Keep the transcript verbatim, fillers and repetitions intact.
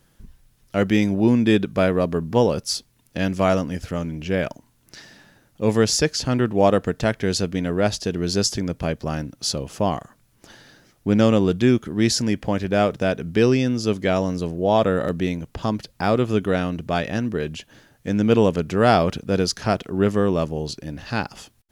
are being wounded by rubber bullets and violently thrown in jail. Over six hundred water protectors have been arrested resisting the pipeline so far. Winona LaDuke recently pointed out that billions of gallons of water are being pumped out of the ground by Enbridge in the middle of a drought that has cut river levels in half.